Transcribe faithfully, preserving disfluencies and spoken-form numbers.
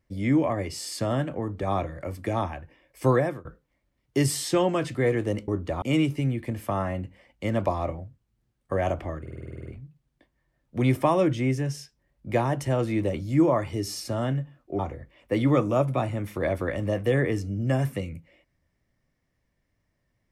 you are a son or daughter of God forever is so much greater than or anything you can find in a bottle or at a party. When you follow Jesus, God tells you that you are his son or daughter, that you are loved by him forever, and that there is nothing